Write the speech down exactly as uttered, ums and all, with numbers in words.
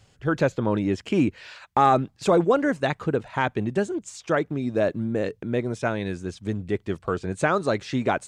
her testimony is key. Um, so I wonder if that could have happened. It doesn't strike me that Me- Megan Thee Stallion is this vindictive person. It sounds like she got